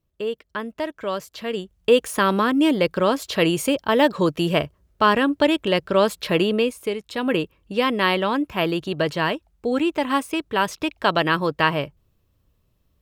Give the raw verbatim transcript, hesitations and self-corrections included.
एक अंतर क्रॉस छड़ी एक सामान्य लैक्रोस छड़ी से अलग होती है, पारंपरिक लैक्रोस छड़ी में सिर चमड़े या नायलॉन थैले की बजाय पूरी तरह से प्लास्टिक का बना होता है।